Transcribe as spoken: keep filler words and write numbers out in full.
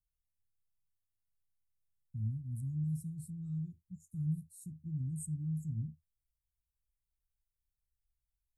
Tamam. O zaman ben sana şimdi abi üç tane şıklı böyle sorular sorayım.